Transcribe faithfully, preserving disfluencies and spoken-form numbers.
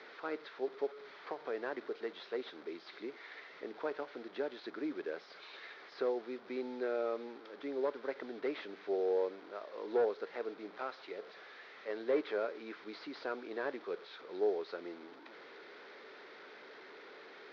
fight for, for proper and adequate legislation, basically, and quite often the judges agree with us. So we've been um, doing a lot of recommendation for uh, laws that haven't been passed yet, and later, if we see some inadequate laws, I mean,